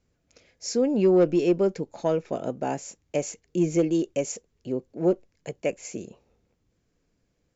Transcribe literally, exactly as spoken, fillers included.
soon you will be able to call for A bus as easily as you would A taxi